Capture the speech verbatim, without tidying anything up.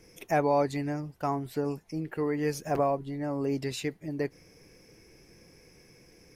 Aboriginal Council encourages Aboriginal leadership in the